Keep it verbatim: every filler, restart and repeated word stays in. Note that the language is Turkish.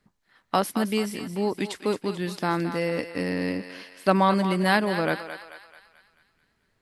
Aslında biz bu üç boyutlu düzlemde e, zamanı lineer olarak